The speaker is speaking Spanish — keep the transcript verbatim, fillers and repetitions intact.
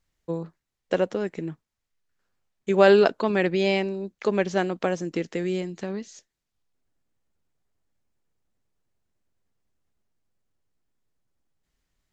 Trato de que no. Igual comer bien, comer sano para sentirte bien, ¿sabes?